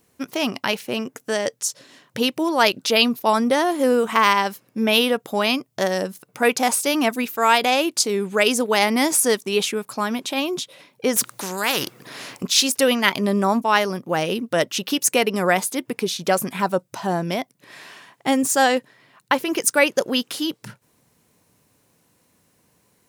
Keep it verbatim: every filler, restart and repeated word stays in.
thing. I think that people like Jane Fonda, who have made a point of protesting every Friday to raise awareness of the issue of climate change, is great. And she's doing that in a non-violent way, but she keeps getting arrested because she doesn't have a permit. And so I think it's great that we keep